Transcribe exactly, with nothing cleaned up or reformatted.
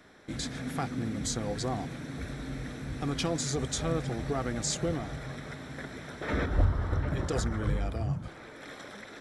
fattening themselves up. And the chances of a turtle grabbing a swimmer, it doesn't really add up.